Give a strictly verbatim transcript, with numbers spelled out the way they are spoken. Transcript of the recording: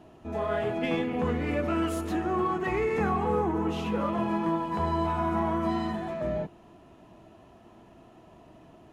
Winding rivers to the ocean.